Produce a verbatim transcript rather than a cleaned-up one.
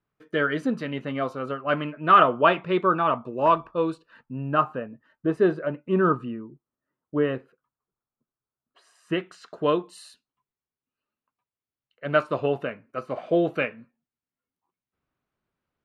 there isn't anything else, as I mean, not a white paper, not a blog post, nothing. This is an interview with six quotes, and that's the whole thing. That's the whole thing.